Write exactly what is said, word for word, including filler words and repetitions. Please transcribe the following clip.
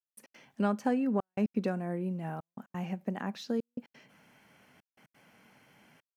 And I'll tell you why if you don't already know. I have been actually